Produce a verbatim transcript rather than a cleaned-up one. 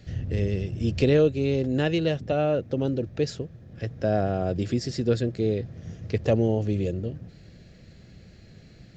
Eh, y creo que nadie le está tomando el peso a esta difícil situación que, que estamos viviendo.